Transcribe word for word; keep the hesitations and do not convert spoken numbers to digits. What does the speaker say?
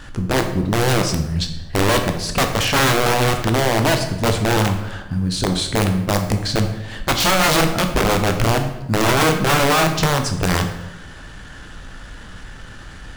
But back with my Alzheimer's, he reckoned to skip the show right after all the rest of this war. I was so scared of Bob Dixon. But she wasn't up at overtime. No, not a long chance of that.